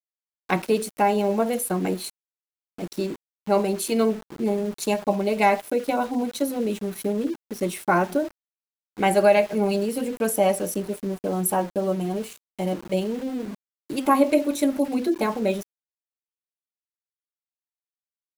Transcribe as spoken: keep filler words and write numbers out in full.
acreditar em uma versão, mas é que realmente não, não tinha como negar que foi que ela romantizou mesmo o filme, isso é de fato. Mas agora, no início de processo, assim que o filme foi lançado, pelo menos, era bem... E tá repercutindo por muito tempo mesmo.